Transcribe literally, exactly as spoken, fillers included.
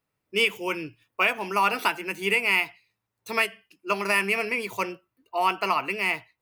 นี่คุณปล่อยให้ผมรอตั้งสามสิบนาทีได้ไงทำไมโรงแรมนี้มันไม่มีคนออนตลอดหรือไง